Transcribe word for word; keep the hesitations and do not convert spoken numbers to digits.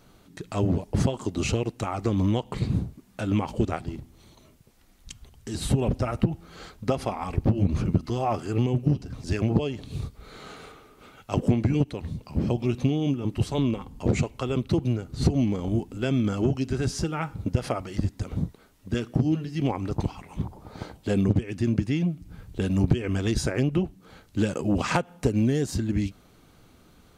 أو فقد شرط عدم النقل المعقود عليه. الصورة بتاعته دفع عربون في بضاعة غير موجودة زي موبايل أو كمبيوتر أو حجرة نوم لم تصنع أو شقة لم تبنى، ثم لما وجدت السلعة دفع بقية الثمن. ده كل دي معاملات محرمة، لأنه بيع دين بدين، لأنه بيع ما ليس عنده. لا، وحتى الناس اللي بي